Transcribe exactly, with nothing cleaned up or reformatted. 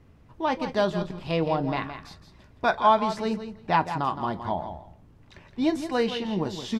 like it does with the K one Max. But obviously, that's not my call. The installation was super